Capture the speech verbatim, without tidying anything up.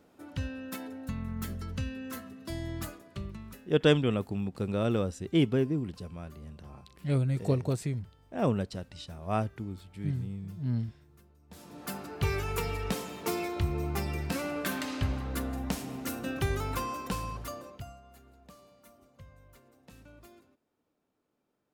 Hiyo time ndio nakumbukanga wale wase. Eh, by the way ule jamaa alienda wapi? Eh, unaicall eh, kwa simu. Eh, unachatisha watu sijui mm. nini. Mm.